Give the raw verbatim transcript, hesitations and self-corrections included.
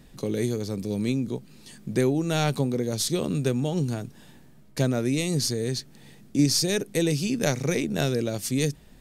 Colegio de Santo Domingo, de una congregación de monjas canadienses y ser elegida reina de la fiesta